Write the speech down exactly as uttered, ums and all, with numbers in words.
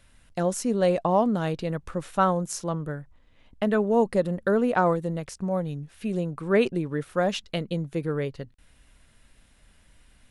Elsie lay all night in a profound slumber, and awoke at an early hour the next morning, feeling greatly refreshed and invigorated.